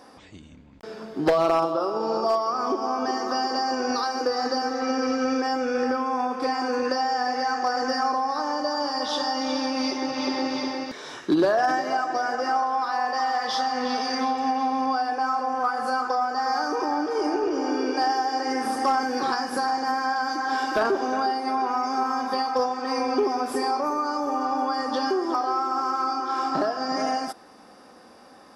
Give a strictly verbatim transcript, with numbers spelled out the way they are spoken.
ضرب الله مثلا عبدا مملوكا لا يقدر على شيء لا يقدر على شيء ومن رزقناه منا رزقا حسنا فهو ينفق منه سرا